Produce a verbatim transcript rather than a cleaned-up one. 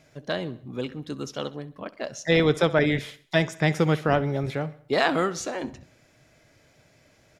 A time. Welcome to the Startup Mind podcast. Hey, what's up, Ayush? Thanks, thanks so much for having me on the show. Yeah, one hundred percent.